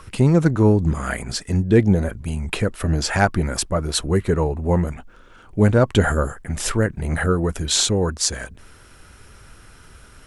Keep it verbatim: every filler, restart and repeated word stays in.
The king of the gold mines, indignant at being kept from his happiness by this wicked old woman, went up to her and, threatening her with his sword, said,